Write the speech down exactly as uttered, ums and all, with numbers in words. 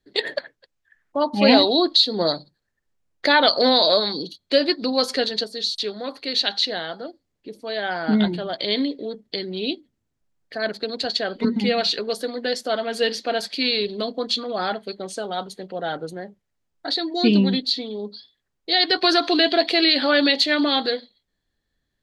Qual foi a É? última? Cara, um- um, teve duas que a gente assistiu. Uma eu fiquei chateada, que foi a, Hum, aquela N U N I. Cara, eu fiquei muito chateada, porque eu, uhum. ach, eu gostei muito da história, mas eles parece que não continuaram, foi cancelado as temporadas, né? Achei muito Sim. bonitinho. E aí depois eu pulei para aquele How I Met Your Mother.